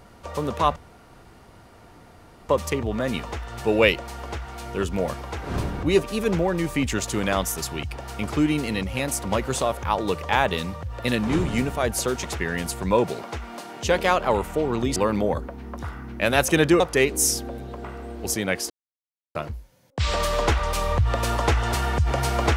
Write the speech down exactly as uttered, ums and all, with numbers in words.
from the pop-up table menu. But wait, there's more. We have even more new features to announce this week, including an enhanced Microsoft Outlook add-in and a new unified search experience for mobile. Check out our full release to learn more. And that's going to do updates. We'll see you next time.